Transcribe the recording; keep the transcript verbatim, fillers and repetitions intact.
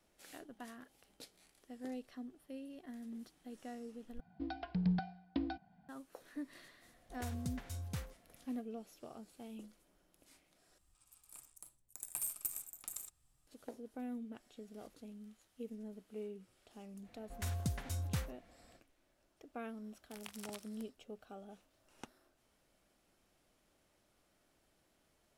at the back. They're very comfy and they go with a lot of um, kind of lost what I was saying. Because the brown matches a lot of things, even though the blue tone doesn't that much, but the brown's kind of more of a neutral colour.